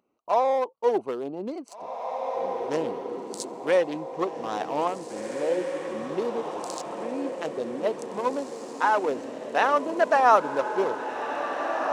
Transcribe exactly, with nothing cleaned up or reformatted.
all over in an instant. And then, spreading, put my arms and legs knitted to scream, and the next moment I was bounding about in the filth.